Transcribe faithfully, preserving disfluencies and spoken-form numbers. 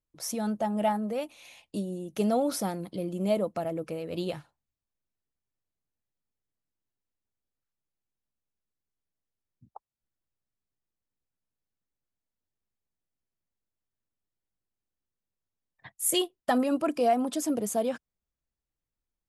opción tan grande y que no usan el dinero para lo que debería. Sí, también porque hay muchos empresarios